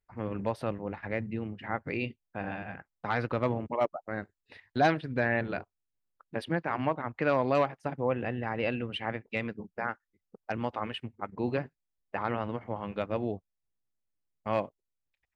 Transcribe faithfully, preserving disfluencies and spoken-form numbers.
والبصل والحاجات دي ومش عارف ايه، ف عايز اجربهم مرة بأمان. لا مش الدهان لا. انا سمعت عن مطعم كده والله، واحد صاحبي هو اللي قال لي عليه، قال له مش عارف جامد وبتاع. المطعم اسمه حجوجة، تعالوا هنروح وهنجربه. اه.